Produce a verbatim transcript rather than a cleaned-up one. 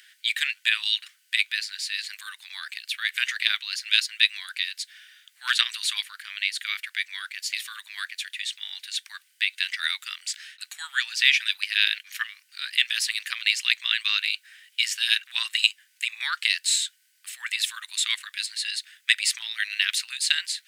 you couldn't build big businesses in vertical markets, right? Venture capitalists invest in big markets. Horizontal software companies go after big markets. These vertical markets are too small to support big venture outcomes. The core realization that we had from uh, investing in companies like Mindbody is that while the, the markets for these vertical software businesses may be smaller in an absolute sense,